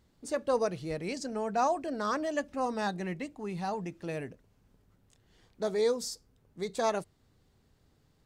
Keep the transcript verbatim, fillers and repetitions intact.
concept over here is no doubt non-electromagnetic we have declared. The waves which are